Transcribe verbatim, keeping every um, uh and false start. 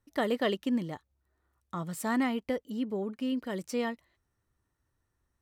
കളി കളിക്കുന്നില്ല. അവസാനായിട്ട് ഈ ബോർഡ് ഗെയിം കളിച്ചയാൾ